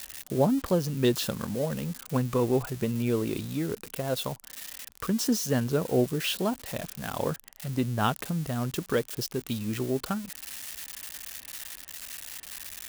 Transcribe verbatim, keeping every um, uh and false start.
One pleasant midsummer morning, when Bobo had been nearly a year at the castle, Princess Zenza overslept half an hour and did not come down to breakfast at the usual time.